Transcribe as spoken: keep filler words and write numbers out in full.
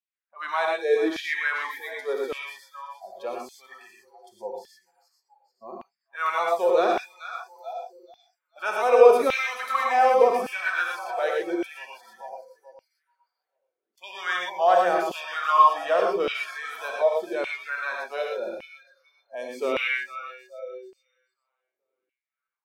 And we made it there this year where we think that it's just to box. Right? Anyone else thought that? It doesn't matter what's going on between now and boxing. It doesn't make it the problem in my house when I was a young person is that boxing day was Granddad's birthday. And so